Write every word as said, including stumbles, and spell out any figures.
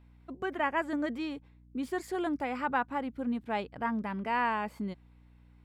जोबोद रागा जोङो दि बिसोर सोलोंथाय हाबाफारिफोरनिफ्राय रां दानगासिनो!